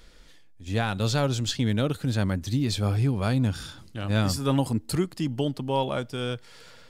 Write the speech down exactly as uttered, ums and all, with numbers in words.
Dus ja, dan zouden ze misschien weer nodig kunnen zijn. Maar drie is wel heel weinig. Ja. Ja. Is er dan nog een truc die Bontebal uit de